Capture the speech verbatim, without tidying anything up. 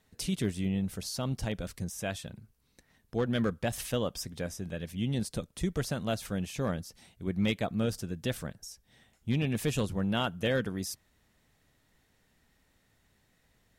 teachers union for some type of concession. Board member Beth Phillips suggested that if unions took two percent less for insurance, it would make up most of the difference. Union officials were not there to respond.